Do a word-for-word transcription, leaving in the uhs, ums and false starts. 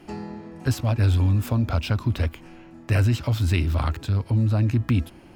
Es war der Sohn von Pachacútec, der sich auf See wagte, um sein Gebiet